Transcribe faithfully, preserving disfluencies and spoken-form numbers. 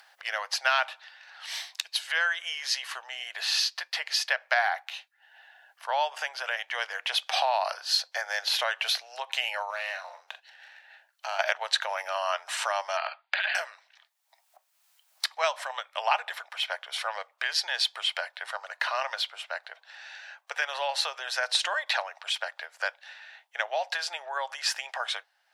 You know, it's not, it's very easy for me to st- take a step back for all the things that I enjoy there, just pause and then start just looking around uh, at what's going on from a, well, from a, a lot of different perspectives, from a business perspective, from an economist perspective, but then there's also, there's that storytelling perspective that, you know, Walt Disney World, these theme parks are